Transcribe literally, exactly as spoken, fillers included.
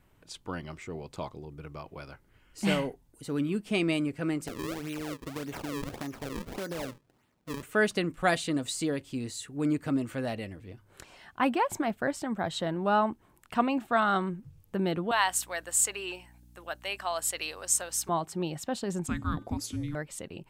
spring, I'm sure we'll talk a little bit about weather. So so when you came in, you come into sort of your first impression of Syracuse when you come in for that interview. I guess my first impression, well, coming from the Midwest where the city, the, what they call a city, it was so small to me, especially since I grew up close to New York City.